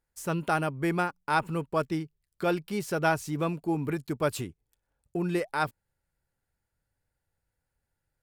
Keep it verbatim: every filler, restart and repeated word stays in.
सन्तानब्बेमा आफ्नो पति कल्की सदाशिवमको मृत्युपछि उनले आफ्नो